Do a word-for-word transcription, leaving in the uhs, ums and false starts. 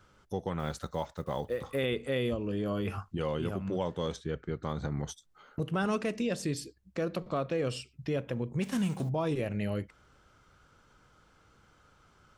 kokonaista kahta kautta. Ei, ei, ei ollut jo ihan. Joo, joku ihan puolitoista jepi, jotain semmoista. Mutta mä en oikein tiedä, siis kertokaa te, jos tiedätte, mutta mitä niin kuin Bayerni oikein